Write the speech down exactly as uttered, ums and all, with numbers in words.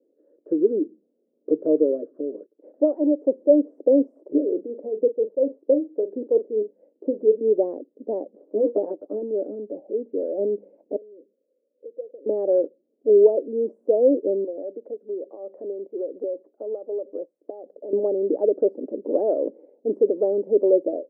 to really propel their life forward. Well, and it's a safe space, too, because it's a safe space for people to, to give you that, that feedback on your own behavior. And, and it doesn't matter what you say in there, because we all come into it with a level of respect and wanting the other person to grow. And so the round table is a